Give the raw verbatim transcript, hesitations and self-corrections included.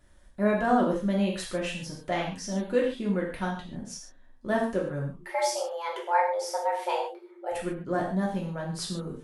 Arabella, with many expressions of thanks and a good-humoured countenance, left the room, cursing the untowardness of her fate, which would let nothing run smooth.